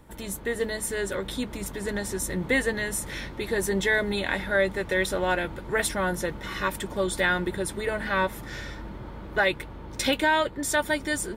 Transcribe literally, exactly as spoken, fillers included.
these businesses or keep these businesses in business, because in Germany I heard that there's a lot of restaurants that have to close down because we don't have like takeout and stuff like this.